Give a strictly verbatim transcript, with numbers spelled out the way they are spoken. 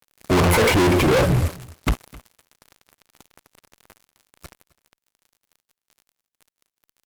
oder verklebt werden.